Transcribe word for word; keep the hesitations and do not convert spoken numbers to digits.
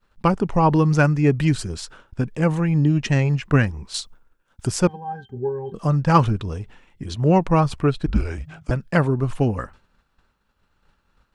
by the problems and the abuses that every new change brings. The civilized world undoubtedly is more prosperous today than ever before.